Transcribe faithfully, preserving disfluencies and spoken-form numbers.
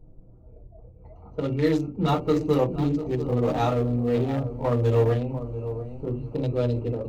So here's not this little piece, here's a little outer ring right here, or middle ring. We're just going to go ahead and get a